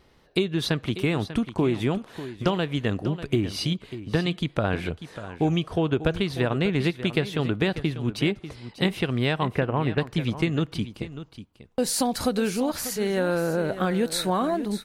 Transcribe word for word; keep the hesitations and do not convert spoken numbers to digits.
et de s'impliquer en toute cohésion dans la vie d'un groupe et ici d'un équipage. Au micro de Patrice Vernet, les explications de Béatrice Boutier, infirmière encadrant les activités nautiques. Le centre de jour, c'est euh, un lieu de soins, donc